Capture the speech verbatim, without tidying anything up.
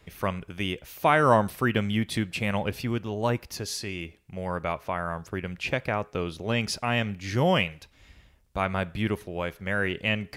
from the Firearm Freedom YouTube channel. If you would like to see more about Firearm Freedom, check out those links. I am joined by my beautiful wife, Mary, and